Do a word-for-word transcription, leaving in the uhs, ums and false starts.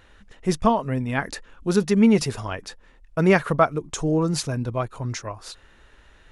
His partner in the act was of diminutive height, and the acrobat looked tall and slender by contrast.